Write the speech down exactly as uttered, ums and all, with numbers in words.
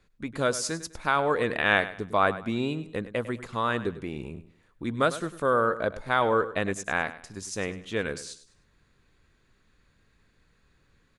because since power and act divide being and every kind of being, we must refer a power and its act to the same genus.